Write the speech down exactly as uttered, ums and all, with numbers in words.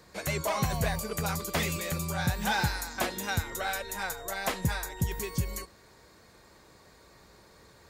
My A-ball in the back to the block with the big man. I'm riding high, riding high, riding high, riding high. Can you picture me?